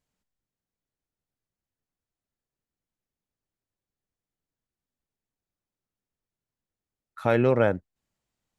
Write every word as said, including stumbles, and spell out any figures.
Kylo Ren.